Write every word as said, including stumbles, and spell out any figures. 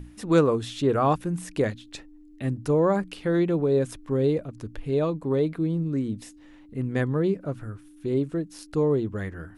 Willows she had often sketched, and Dora carried away a spray of the pale gray-green leaves in memory of her favorite story writer.